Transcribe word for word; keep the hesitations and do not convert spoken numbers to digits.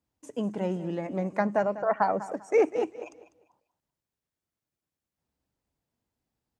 Es increíble, me encanta Doctor House, sí.